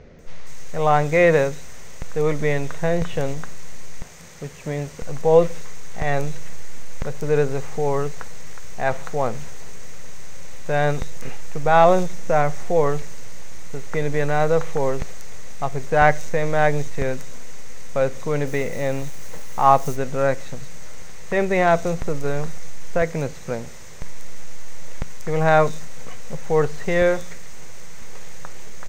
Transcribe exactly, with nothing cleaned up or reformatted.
elongated, there will be intension, which means both ends. Let's say there is a force F one. Then to balance that force, there's going to be another force of exact same magnitude, but it's going to be in opposite direction. Same thing happens to the second spring. You will have a force here